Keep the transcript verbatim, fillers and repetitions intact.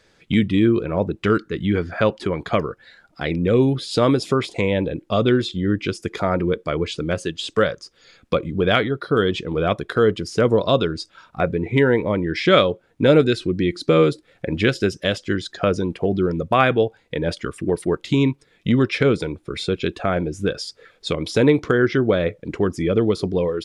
you do and all the dirt that you have helped to uncover. I know some is firsthand and others you're just the conduit by which the message spreads. But without your courage and without the courage of several others I've been hearing on your show, none of this would be exposed. And just as Esther's cousin told her in the Bible in Esther four fourteen, you were chosen for such a time as this. So I'm sending prayers your way and towards the other whistleblowers